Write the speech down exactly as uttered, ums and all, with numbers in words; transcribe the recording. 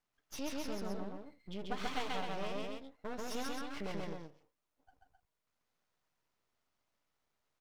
tire son nom du Bahaï, ancien fleuve.